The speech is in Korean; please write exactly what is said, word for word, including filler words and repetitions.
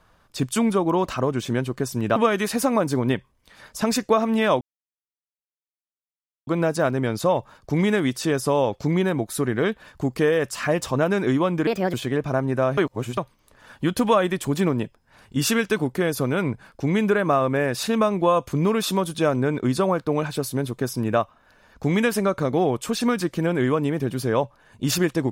집중적으로 다뤄주시면 좋겠습니다. 유튜브 아이디 세상만지고님, 상식과 합리에 어긋나지 않으면서 국민의 위치에서 국민의 목소리를 국회에 잘 전하는 의원들이 되어주시길 바랍니다. 유튜브 아이디 조진호님, 이십일 대 국회에서는 국민들의 마음에 실망과 분노를 심어주지 않는 의정활동을 하셨으면 좋겠습니다. 국민을 생각하고 초심을 지키는 의원님이 돼주세요. 이십일 대 국회